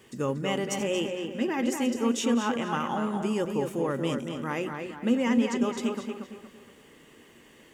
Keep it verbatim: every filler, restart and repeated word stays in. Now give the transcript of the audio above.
to go meditate. Maybe I just need to go chill out in my own vehicle for a minute, right? Maybe I need to go take a